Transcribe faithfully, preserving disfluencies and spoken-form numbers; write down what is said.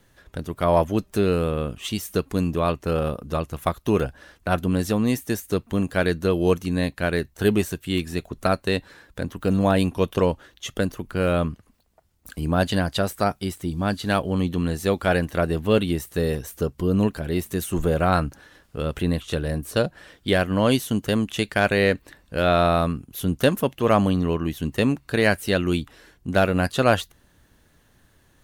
pentru că au avut uh, și stăpâni de o altă, de o altă factură. Dar Dumnezeu nu este stăpân care dă ordine care trebuie să fie executate pentru că nu ai încotro, ci pentru că imaginea aceasta este imaginea unui Dumnezeu care într-adevăr este stăpânul, care este suveran uh, prin excelență, iar noi suntem cei care uh, suntem făptura mâinilor Lui, suntem creația Lui, dar în același